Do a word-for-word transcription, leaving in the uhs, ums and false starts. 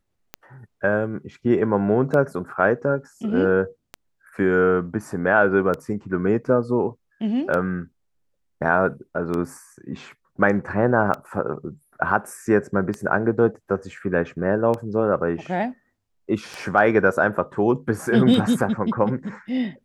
Ähm, ich gehe immer montags und freitags Mhm. äh, für ein bisschen mehr, also über zehn Kilometer so. Mhm. Ähm, ja, also es, ich, mein Trainer hat es jetzt mal ein bisschen angedeutet, dass ich vielleicht mehr laufen soll, aber ich, Okay. ich schweige das einfach tot, bis irgendwas davon kommt.